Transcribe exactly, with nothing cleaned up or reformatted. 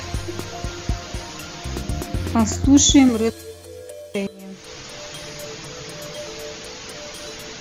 Послушаем рыбу.